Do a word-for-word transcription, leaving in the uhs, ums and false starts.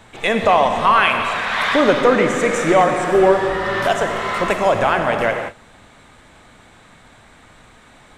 Enthal Hines for the thirty-six yard score. That's a, what they call a dime right there.